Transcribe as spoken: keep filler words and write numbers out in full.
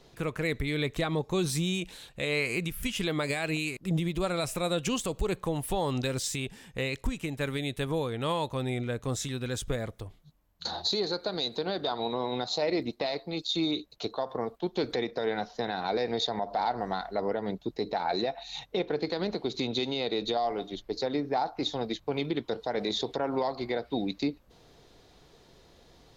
microcrepi, io le chiamo così, eh, è difficile magari individuare la strada giusta oppure confondersi. È qui che intervenite voi, no? Con il consiglio dell'esperto. Sì, esattamente, noi abbiamo uno, una serie di tecnici che coprono tutto il territorio nazionale, noi siamo a Parma ma lavoriamo in tutta Italia, e praticamente questi ingegneri e geologi specializzati sono disponibili per fare dei sopralluoghi gratuiti